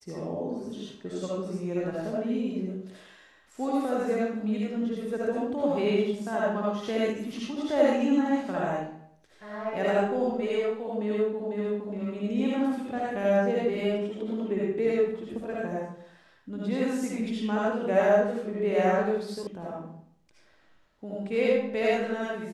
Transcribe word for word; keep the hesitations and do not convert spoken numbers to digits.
pessoa cozinheira da família. Fui fazer comida, um dia fiz até um torresmo, sabe? Uma costelinha, fiz costelinha na airfryer. Ela comeu, comeu, comeu, comeu. Menina, fui para casa, bebemos, todo mundo bebeu, fui para casa. No dia seguinte, de madrugada, fui beber água e hospital. Com o quê? Pedra na visita.